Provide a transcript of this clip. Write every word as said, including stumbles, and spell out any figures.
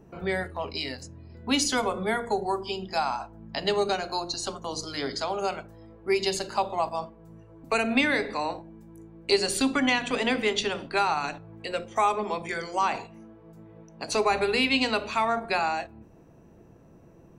A miracle is. We serve a miracle working God. And then we're going to go to some of those lyrics. I'm only going to read just a couple of them. But a miracle is a supernatural intervention of God in the problem of your life. And so by believing in the power of God,